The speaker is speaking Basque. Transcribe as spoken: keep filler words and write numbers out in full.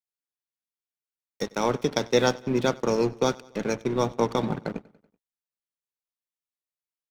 Eta hortik ateratzen dira produktuak errezilgo azoka markarekin.